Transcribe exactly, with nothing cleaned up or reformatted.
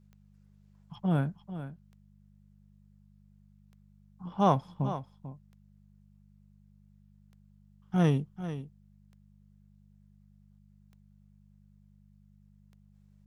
はい、はい。はあ、はあ、はあ。はい、はい。